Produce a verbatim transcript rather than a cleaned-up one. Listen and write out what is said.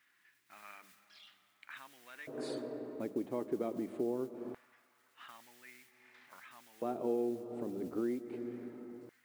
Um, homiletics, like we talked about before. Homily or homileo from the Greek.